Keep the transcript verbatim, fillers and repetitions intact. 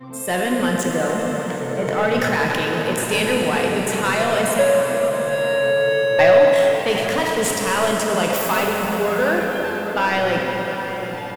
Seven months ago. It's already cracking. It's standard white. The tile is tile. They cut this tile into like five and a quarter by like